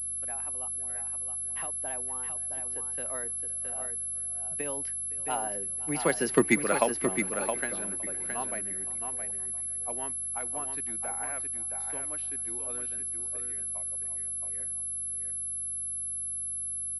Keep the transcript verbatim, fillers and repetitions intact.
put out. I have a lot more. I have a lot more help that I want. Help that I want to, to or to, to or uh, build uh, resources for people to help for people to help transgender people, non-binary, non-binary. I want. I want to do that. I have to do that. So much to do other than to sit here and talk about.